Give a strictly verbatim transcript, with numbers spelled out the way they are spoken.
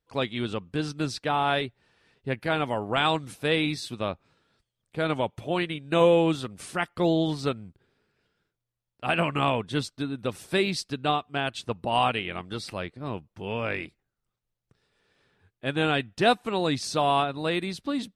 like he was a business guy. He had kind of a round face with a kind of a pointy nose and freckles, and I don't know, just the, the face did not match the body, and I'm just like, oh, boy. And then I definitely saw, and ladies, please